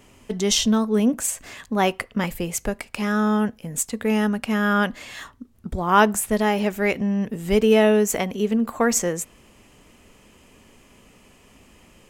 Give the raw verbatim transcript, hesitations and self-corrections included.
Additional links like my Facebook account, Instagram account, blogs that I have written, videos, and even courses.